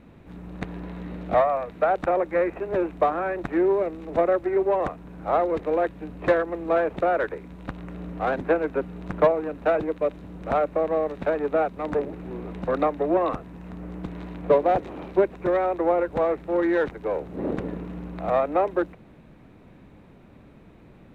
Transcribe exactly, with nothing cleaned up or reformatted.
Uh, that delegation is behind you and whatever you want. I was elected chairman last Saturday. I intended to call you and tell you, but I thought I ought to tell you that number for number one. So that's switched around to what it was four years ago. Uh, number two.